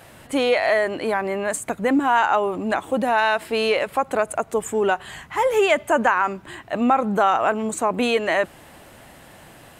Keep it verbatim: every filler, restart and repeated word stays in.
يعني نستخدمها أو نأخذها في فترة الطفولة، هل هي تدعم مرضى المصابين